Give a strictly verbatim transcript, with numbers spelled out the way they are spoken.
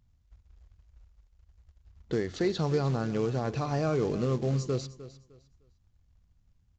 对，非常非常难留下来，他还要有那个公司的